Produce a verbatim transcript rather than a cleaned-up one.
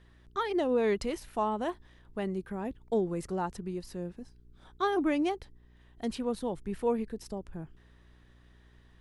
"I know where it is, father," Wendy cried, always glad to be of service. "I'll bring it," and she was off before he could stop her.